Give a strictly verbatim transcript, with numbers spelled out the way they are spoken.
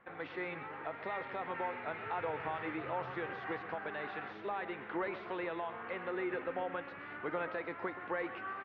Machine of Klaus Klaffenbach and Adolf Harney, the Austrian-Swiss combination, sliding gracefully along in the lead at the moment. We're going to take a quick break.